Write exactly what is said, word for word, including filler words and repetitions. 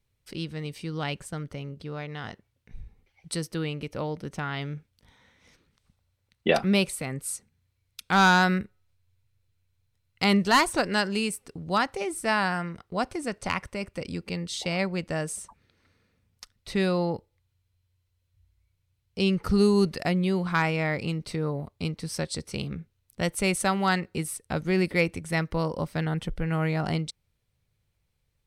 even if you like something, you are not just doing it all the time. Yeah. Makes sense. Um, and last but not least, what is um what is a tactic that you can share with us to include a new hire into into such a team? Let's say someone is a really great example of an entrepreneurial engineer.